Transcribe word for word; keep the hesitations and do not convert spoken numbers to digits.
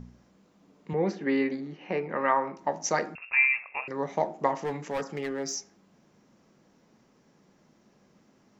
Most rarely hang around outside the hot bathroom for its mirrors.